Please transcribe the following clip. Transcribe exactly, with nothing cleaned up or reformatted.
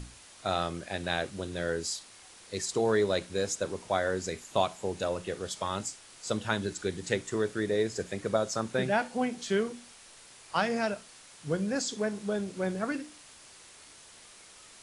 um, and that when there's a story like this that requires a thoughtful, delicate response, sometimes it's good to take two or three days to think about something. At that point too, I had, when this, when, when, when everything,